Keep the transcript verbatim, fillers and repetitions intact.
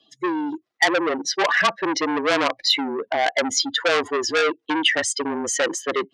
the elements, what happened in the run-up to uh, M C twelve was very interesting in the sense that it